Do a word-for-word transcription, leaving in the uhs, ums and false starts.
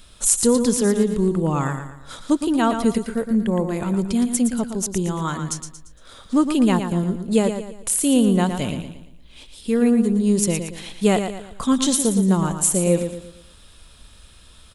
Still deserted boudoir, looking out through the curtained doorway on the dancing couples beyond. Looking at them, yet seeing nothing. Hearing the music, yet conscious of naught save